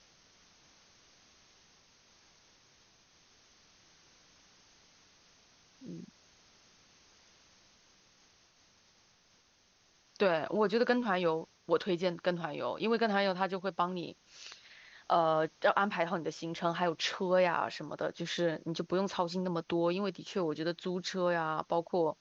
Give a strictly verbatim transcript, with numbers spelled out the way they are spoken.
嗯。对，我觉得跟团游，我推荐跟团游，因为跟团游它就会帮你，呃，要安排好你的行程，还有车呀什么的，就是你就不用操心那么多，因为的确我觉得租车呀，包括